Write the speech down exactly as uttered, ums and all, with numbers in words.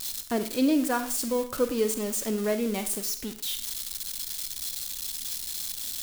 an inexhaustible copiousness and readiness of speech.